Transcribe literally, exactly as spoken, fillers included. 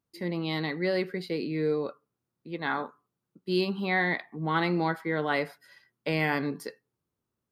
tuning in. I really appreciate you, you know, being here, wanting more for your life, and